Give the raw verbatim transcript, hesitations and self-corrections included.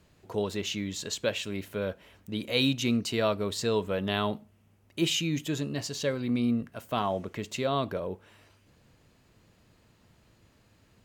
cause issues, especially for the aging Thiago Silva. Now, issues doesn't necessarily mean a foul, because Thiago